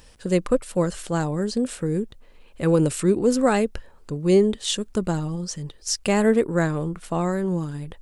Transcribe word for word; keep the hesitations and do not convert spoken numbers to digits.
So they put forth flowers and fruit, and when the fruit was ripe, the wind shook the boughs and scattered it round far and wide.